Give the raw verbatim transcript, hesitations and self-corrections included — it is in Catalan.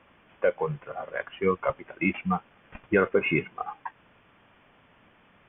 lluita contra la reacció, el capitalisme i el feixisme.